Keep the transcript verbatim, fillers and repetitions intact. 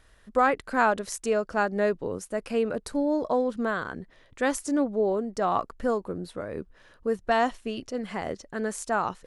bright crowd of steel-clad nobles, there came a tall old man, dressed in a worn, dark pilgrim's robe, with bare feet and head, and a staff